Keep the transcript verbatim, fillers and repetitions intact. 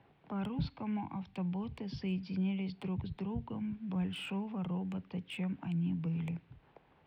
По-русскому автоботы соединились друг с другом большого робота чем они были